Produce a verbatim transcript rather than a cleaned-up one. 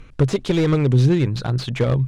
"Particularly among the Brazilians," answered Job.